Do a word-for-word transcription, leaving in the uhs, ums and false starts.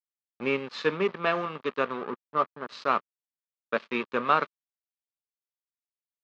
Ni'n symud mewn gyda nhw wythnos nesaf, felly dyma'r